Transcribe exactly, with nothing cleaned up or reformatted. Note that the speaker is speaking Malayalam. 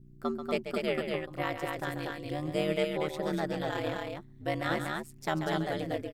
തെക്ക് കിഴക്ക് രാജസ്ഥാനിൽ ഗംഗയുടെ പോഷക നദികളായ ബനാസ്, ചമ്പൽ നദി,